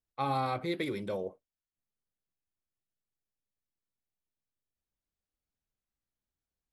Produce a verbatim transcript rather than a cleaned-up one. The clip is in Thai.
อ่าพี่ไปอยู่อินโด